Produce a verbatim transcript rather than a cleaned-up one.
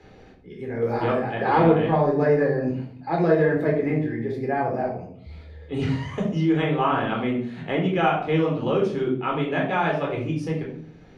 You know, I, yep, I, I would probably lay there and I'd lay there and fake an injury just to get out of that one. You ain't lying. I mean, and you got Kalen DeLoach, who, I mean, that guy is like a heat sink